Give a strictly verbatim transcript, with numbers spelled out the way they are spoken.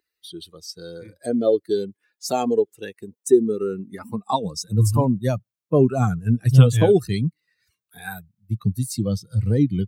Dus was uh, ja. en melken, samen optrekken, timmeren, ja, gewoon alles. En dat is gewoon, ja, poot aan. En als je ja, naar school ja. ging, ja, die conditie was redelijk,